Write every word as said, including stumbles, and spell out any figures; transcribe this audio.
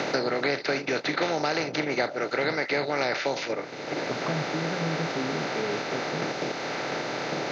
Yo creo que estoy, yo estoy como mal en química, pero creo que me quedo con la de fósforo.